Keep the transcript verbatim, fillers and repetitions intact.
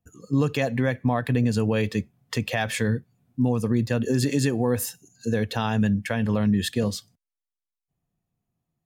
look at direct marketing as a way to to capture more of the retail? Is is it worth their time and trying to learn new skills?